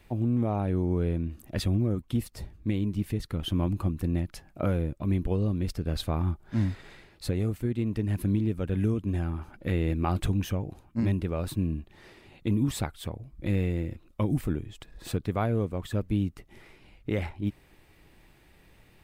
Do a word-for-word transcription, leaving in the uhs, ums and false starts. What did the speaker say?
Og hun var jo, øh, altså hun var jo gift med en af de fiskere, som omkom den nat, og, og mine brødre mistede deres far. Mm. Så jeg var født ind i den her familie, hvor der lå den her øh, meget tunge sorg, mm. men det var også en, en usagt sorg øh, og uforløst. Så det var jo at vokse op i et, ja, i